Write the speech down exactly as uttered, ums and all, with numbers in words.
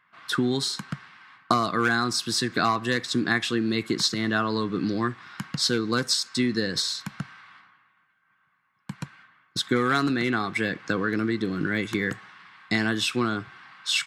tools uh, around specific objects to actually make it stand out a little bit more. So let's do this. Let's go around the main object that we're going to be doing right here. And I just want to